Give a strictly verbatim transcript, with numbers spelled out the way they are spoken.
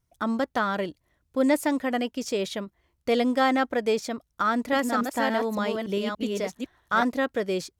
അമ്പത്താറിൽ പുനഃസംഘടനയ്ക്ക് ശേഷം തെലങ്കാന പ്രദേശം ആന്ധ്രാ സംസ്ഥാനവുമായി ലയിപ്പിച്ച് ആന്ധ്രാ പ്രദേശ്